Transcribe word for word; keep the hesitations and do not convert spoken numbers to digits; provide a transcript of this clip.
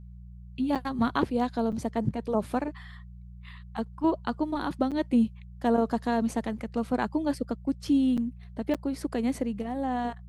Iya, maaf ya kalau misalkan cat lover, aku aku maaf banget nih. Kalau kakak misalkan cat lover, aku nggak suka kucing, tapi aku sukanya serigala.